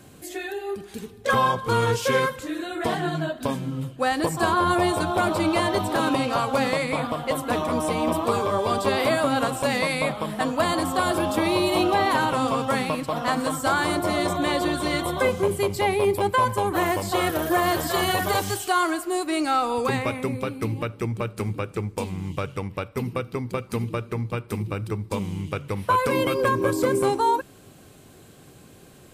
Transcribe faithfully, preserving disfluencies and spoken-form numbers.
It's true. Don't push it to the right or the blue. When a star is approaching and it's coming our way, its spectrum seems bluer, won't you hear what I say? And when a star's retreating way out of range, and the scientist measures its frequency change, well, that's a redshift, redshift if the star is moving away. By reading numbers just so the